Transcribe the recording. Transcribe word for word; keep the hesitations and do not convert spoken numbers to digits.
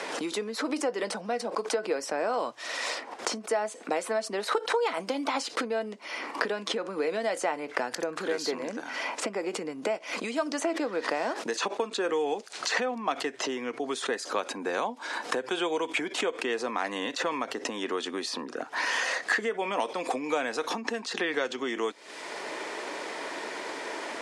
요즘 소비자들은 정말 적극적이어서요. 진짜 말씀하신 대로 소통이 안 된다 싶으면 그런 기업은 외면하지 않을까, 그런 브랜드는 그렇습니다. 생각이 드는데 유형도 살펴볼까요? 네, 첫 번째로 체험 마케팅을 뽑을 수가 있을 것 같은데요. 대표적으로 뷰티 업계에서 많이 체험 마케팅이 이루어지고 있습니다. 크게 보면 어떤 공간에서 컨텐츠를 가지고 이루어